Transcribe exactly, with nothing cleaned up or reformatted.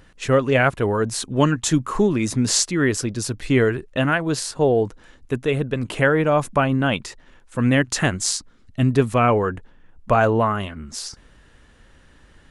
Shortly afterwards, one or two coolies mysteriously disappeared, and I was told that they had been carried off by night from their tents and devoured by lions.